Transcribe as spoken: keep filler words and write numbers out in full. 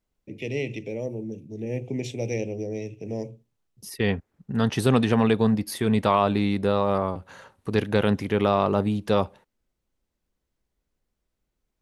i pianeti, però non, non è come sulla Terra, ovviamente, no? Sì, non ci sono, diciamo, le condizioni tali da poter garantire la, la vita.